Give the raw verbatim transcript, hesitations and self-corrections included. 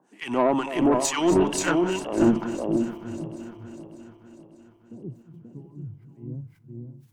enormen Emotionen. Emotionen.